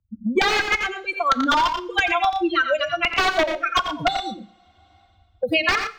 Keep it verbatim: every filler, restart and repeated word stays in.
ย่าทำไปสอนน้องด้วยนะว่าทีหลังเวลาเขานัดเก้าโมงค่ะเก้าโมงครึ่งโอเคปะ